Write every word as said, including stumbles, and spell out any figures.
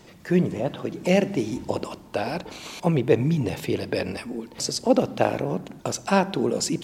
könyvet, hogy erdélyi adattár, amiben mindenféle benne volt. Ez az adattárat az A-tól az